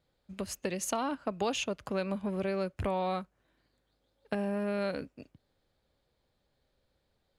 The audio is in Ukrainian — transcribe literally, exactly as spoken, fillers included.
або в сторісах, або ж от коли ми говорили про е,